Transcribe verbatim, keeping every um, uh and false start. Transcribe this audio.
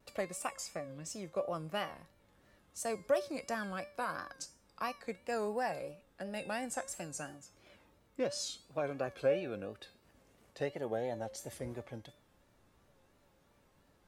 to play the saxophone. I see you've got one there. So breaking it down like that, I could go away and make my own saxophone sounds. Yes, why don't I play you a note? Take it away and that's the fingerprint of...